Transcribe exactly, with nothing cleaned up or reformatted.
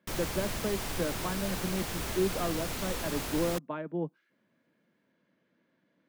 The best place to find that information is our website at agora bible